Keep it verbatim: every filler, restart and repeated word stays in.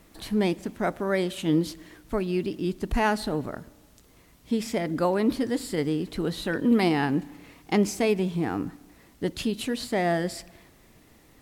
to make the preparations for you to eat the Passover. He said, go into the city to a certain man and say to him, the teacher says,